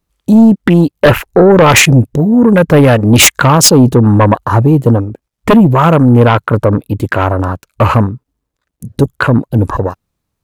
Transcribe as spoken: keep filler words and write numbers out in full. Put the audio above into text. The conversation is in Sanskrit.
ई पी एफ़् ओ राशिं पूर्णतया निष्कासयितुं मम आवेदनं त्रिवारं निराकृतम् इति कारणात् अहं दुःखम् अनुभवामि।